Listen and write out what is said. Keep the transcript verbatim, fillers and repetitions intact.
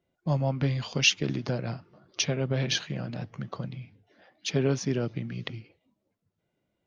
مامان به این خوشگلی دارم، چرا بهش خیانت میکنی؟ چرا زیرآبی میری؟